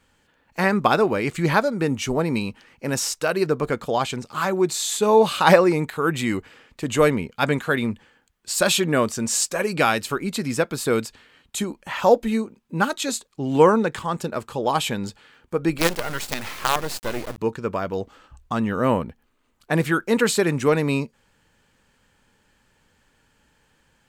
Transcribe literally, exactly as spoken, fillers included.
And by the way, if you haven't been joining me in a study of the book of Colossians, I would so highly encourage you to join me. I've been creating session notes and study guides for each of these episodes to help you not just learn the content of Colossians, but begin to understand how to study a book of the Bible on your own. And if you're interested in joining me